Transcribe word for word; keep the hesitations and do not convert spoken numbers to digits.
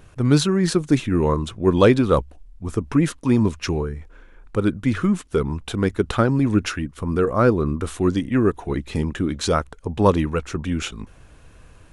The miseries of the Hurons were lighted up with a brief gleam of joy, but it behooved them to make a timely retreat from their island before the Iroquois came to exact a bloody retribution.